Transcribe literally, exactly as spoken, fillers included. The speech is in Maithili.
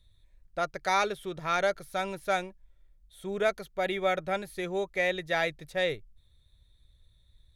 तत्काल सुधारक सङ सङ सुरक परिवर्धन सेहो कयल जाइत छै।